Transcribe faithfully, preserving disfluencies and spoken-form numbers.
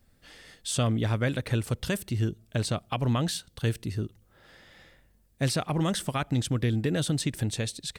som jeg har valgt at kalde for driftighed, altså abonnementsdriftighed. Altså abonnementsforretningsmodellen, den er sådan set fantastisk.